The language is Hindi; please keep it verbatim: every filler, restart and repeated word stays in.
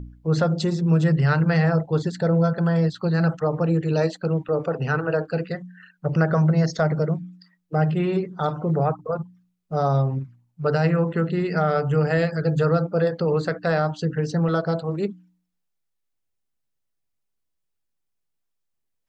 वो सब चीज़ मुझे ध्यान में है, और कोशिश करूंगा कि मैं इसको जो है ना प्रॉपर यूटिलाइज करूँ, प्रॉपर ध्यान में रख करके अपना कंपनी स्टार्ट करूँ। बाकी आपको बहुत बहुत अ, बधाई हो, क्योंकि अ, जो है अगर जरूरत पड़े तो हो सकता है आपसे फिर से मुलाकात होगी।